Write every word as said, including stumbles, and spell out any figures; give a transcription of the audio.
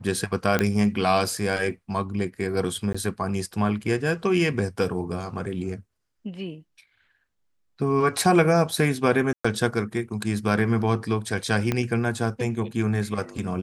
जैसे बता रही हैं ग्लास या एक मग लेके अगर उसमें से पानी इस्तेमाल किया जाए तो ये बेहतर होगा हमारे लिए। जी। तो अच्छा लगा आपसे इस बारे में चर्चा करके, क्योंकि इस बारे में बहुत लोग चर्चा ही नहीं करना चाहते हैं, क्योंकि उन्हें इस बात की नॉलेज